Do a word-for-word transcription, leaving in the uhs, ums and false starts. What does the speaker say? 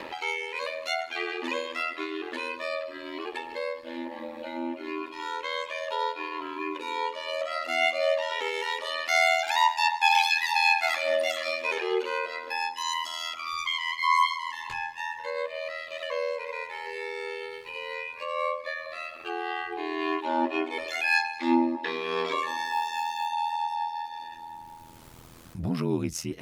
Bonjour, ici